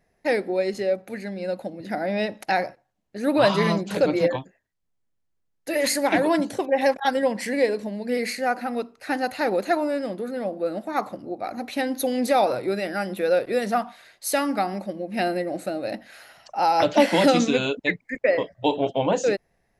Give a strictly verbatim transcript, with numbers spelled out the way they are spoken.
泰国一些不知名的恐怖片儿，因为哎，如果就是啊，你特别太高太高，对，是吧？如果泰国你特别害怕那种直给的恐怖，可以试下看过看一下泰国。泰国那种都是那种文化恐怖吧，它偏宗教的，有点让你觉得有点像香港恐怖片的那种氛围啊。呃，泰国其实，没有哎，直给，我我我我们喜对